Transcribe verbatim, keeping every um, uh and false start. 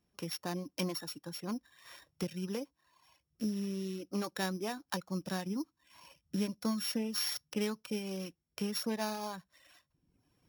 que están en esa situación terrible y no cambia, al contrario. Y entonces creo que, que eso era